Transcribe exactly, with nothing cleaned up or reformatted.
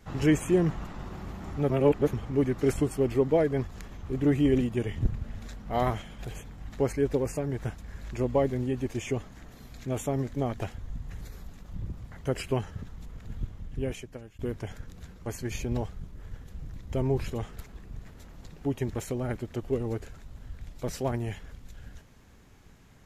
джи семь будет присутствовать Джо Байден и другие лидеры. А после этого саммита Джо Байден едет еще на саммит НАТО. Так что я считаю, что это посвящено тому, что Путин посылает вот такое вот послание